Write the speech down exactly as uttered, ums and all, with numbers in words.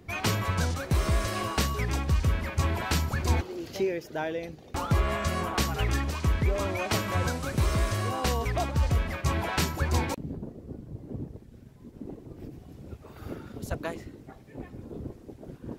Cheers, darling. Yo, what's up, darling? Yo. What's up, guys?